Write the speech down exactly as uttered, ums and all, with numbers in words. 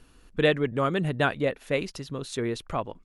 But Edward Norman had not yet faced his most serious problem.